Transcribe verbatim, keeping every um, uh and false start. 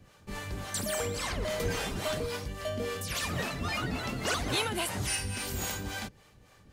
今です。